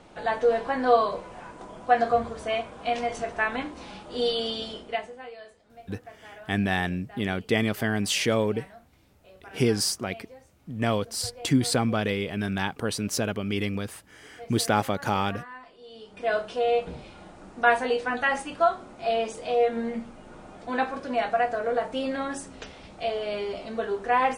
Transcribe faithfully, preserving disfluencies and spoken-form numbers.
La tuve cuando, cuando concursé en el certamen y gracias a Dios me contactaron. And then, you know, Daniel Ferens showed his like notes to somebody, and then that person set up a meeting with Mustafa Akkad. Y creo que va a salir fantástico. Es eh, una oportunidad para todos los latinos eh, involucrarse.